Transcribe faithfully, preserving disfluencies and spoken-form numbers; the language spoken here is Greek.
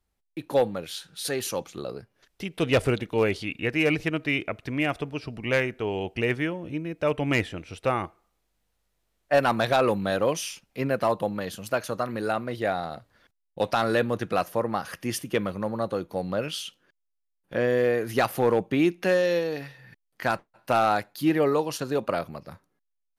e-commerce, σε e-shops δηλαδή. Τι το διαφορετικό έχει? Γιατί η αλήθεια είναι ότι από τη μία αυτό που σου πουλάει το Klaviyo είναι τα automation, σωστά? Ένα μεγάλο μέρος είναι τα automations. Εντάξει, όταν μιλάμε για... Όταν λέμε ότι η πλατφόρμα χτίστηκε με γνώμονα το e-commerce, ε, διαφοροποιείται κατά κύριο λόγο σε δύο πράγματα.